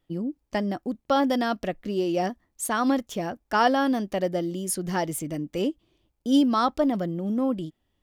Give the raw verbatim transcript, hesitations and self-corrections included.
You ತನ್ನ ಉತ್ಪಾದನಾ ಪ್ರಕ್ರಿಯೆಯ ಸಾಮರ್ಥ್ಯ ಕಾಲಾನಂತರದಲ್ಲಿ ಸುಧಾರಿಸಿದಂತೆ, ಈ ಮಾಪನವನ್ನು ನೋಡಿ.